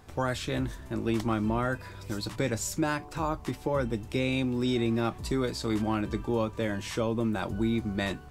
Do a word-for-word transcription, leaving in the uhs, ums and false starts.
impression and leave my mark. There was a bit of smack talk before the game leading up to it, so we wanted to go out there and show them that we meant